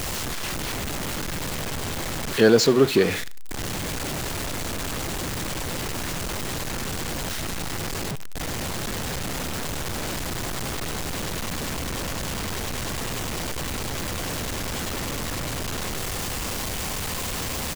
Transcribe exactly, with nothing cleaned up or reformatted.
Ele é sobre o quê?